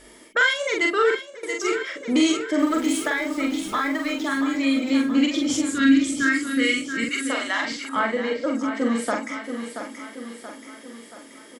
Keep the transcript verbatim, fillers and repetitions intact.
Ben yine de böyle azıcık bir tanımak istersek, Arda Bey kendiyle ilgili bir iki bir şey söylemek isterse ne söyler? Arda Bey azıcık tanısak.